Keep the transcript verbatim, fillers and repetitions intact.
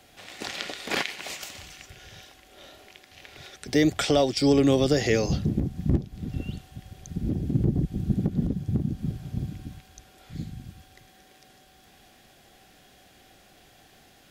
Look at them clouds rolling over the hill.